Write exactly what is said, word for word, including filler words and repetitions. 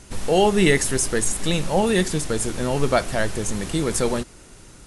all the extra spaces, clean all the extra spaces and all the bad characters in the keyword. So when